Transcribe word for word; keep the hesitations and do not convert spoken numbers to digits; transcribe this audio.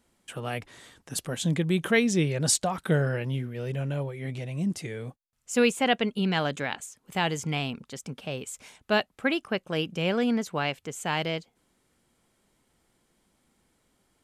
So like, this person could be crazy and a stalker, and you really don't know what you're getting into. So he set up an email address without his name, just in case. But pretty quickly, Daley and his wife decided